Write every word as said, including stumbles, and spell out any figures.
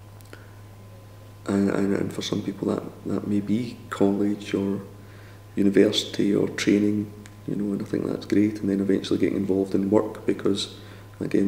And, and, and for some people that, that may be college or university or training, you know, and I think that's great, and then eventually getting involved in work, because again,